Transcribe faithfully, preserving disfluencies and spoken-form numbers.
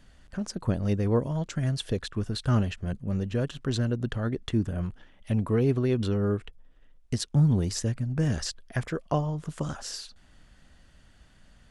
Consequently, they were all transfixed with astonishment when the judges presented the target to them and gravely observed, "It's only second best, after all the fuss."